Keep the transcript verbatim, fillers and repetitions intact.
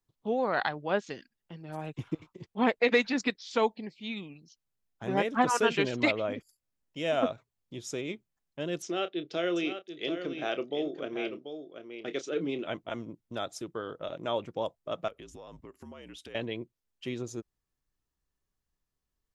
before I wasn't. And they're like, what? And they just get so confused. I they're made like, a decision in my life. Yeah, you see? And it's not entirely, it's not entirely incompatible. incompatible. I mean, I mean, I guess, I mean, I'm, I'm not super uh, knowledgeable about Islam, but from my understanding, Jesus is